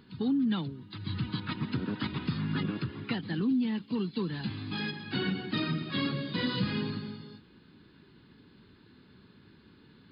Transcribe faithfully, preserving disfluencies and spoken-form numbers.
punt nou. Catalunya Cultura.